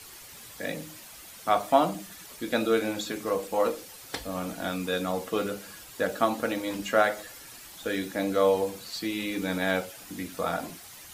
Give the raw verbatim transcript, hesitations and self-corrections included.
Okay, have fun. You can do it in Silk Road fourth. So, and then I'll put the accompaniment track so you can go C, then F, B flat.